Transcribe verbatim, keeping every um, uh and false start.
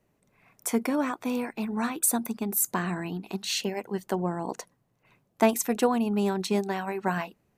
to go out there and write something inspiring and share it with the world. Thanks for joining me on Jen Lowry Write.